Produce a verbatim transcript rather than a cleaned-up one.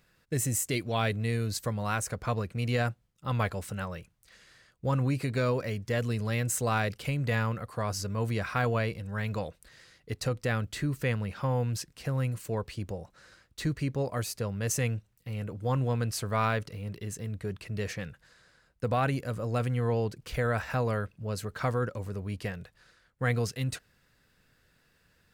This is statewide news from Alaska Public Media. I'm Michael Finelli. One week ago, a deadly landslide came down across Zimovia Highway in Wrangell. It took down two family homes, killing four people. Two people are still missing, and one woman survived and is in good condition. The body of eleven-year-old Kara Heller was recovered over the weekend. Wrangell's inter-